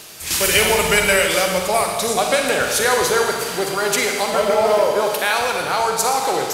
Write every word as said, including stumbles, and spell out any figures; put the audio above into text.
But it would have been there at eleven o'clock too. I've been there. See, I was there with, with Reggie and Underdog, and Bill Callen and Howard Zalkowitz.